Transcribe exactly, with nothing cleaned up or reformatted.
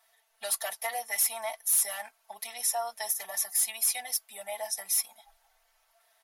Los carteles de cine se han utilizado desde las exhibiciones pioneras del cine.